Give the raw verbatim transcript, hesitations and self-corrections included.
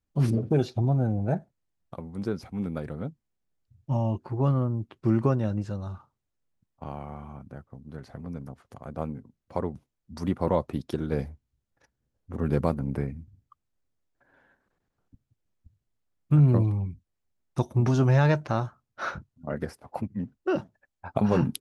어, 문제를 잘못 냈는데? 아, 문제는 잘못 냈나 이러면? 어, 그거는 물건이 아니잖아. 아, 내가 그 문제를 잘못 냈나 보다. 아, 난 바로 물이 바로 앞에 있길래 물을 내봤는데. 아, 그럼 음, 더 공부 좀 해야겠다. 알겠어. 한번